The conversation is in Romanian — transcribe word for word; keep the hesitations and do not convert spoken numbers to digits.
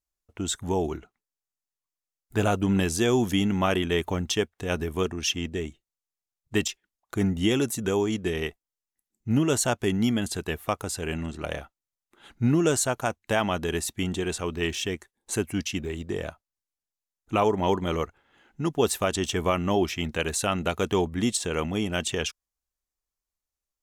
status quo-ul. De la Dumnezeu vin marile concepte, adevăruri și idei. Deci, când El îți dă o idee, nu lăsa pe nimeni să te facă să renunți la ea. Nu lăsa ca teama de respingere sau de eșec să-ți ucidă ideea. La urma urmelor, nu poți face ceva nou și interesant dacă te obligi să rămâi în aceeași.